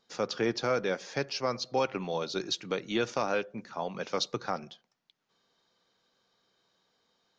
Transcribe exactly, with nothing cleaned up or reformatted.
Vertreter der Fettschwanz-Beutelmäuse ist über ihr Verhalten kaum etwas bekannt.